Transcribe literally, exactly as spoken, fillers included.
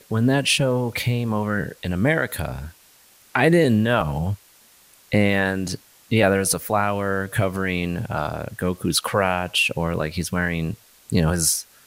when that show came over in America, I didn't know. And yeah, there's a flower covering uh, Goku's crotch, or like he's wearing, you know, his